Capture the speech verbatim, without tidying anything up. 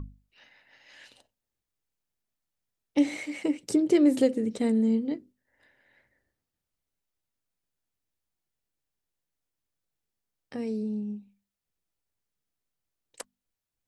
Kim temizledi dikenlerini? Ay.